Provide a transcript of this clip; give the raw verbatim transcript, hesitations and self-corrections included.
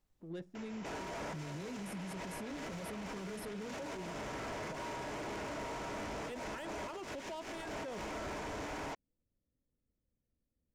listening to... And I'm, I'm a football fan, so